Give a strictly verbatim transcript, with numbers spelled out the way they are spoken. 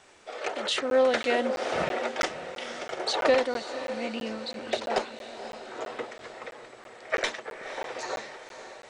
It's really good. It's good with videos and stuff.